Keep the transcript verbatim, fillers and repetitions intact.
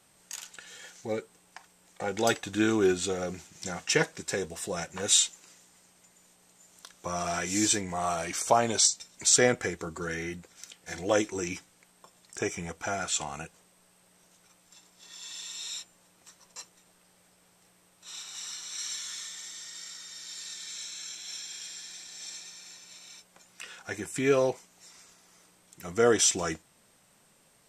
What I'd like to do is um, now check the table flatness by using my finest sandpaper grade and lightly taking a pass on it. I can feel a very slight